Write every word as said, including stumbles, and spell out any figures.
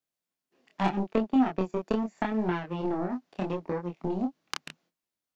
I am thinking of visiting San Marino. Can you go with me?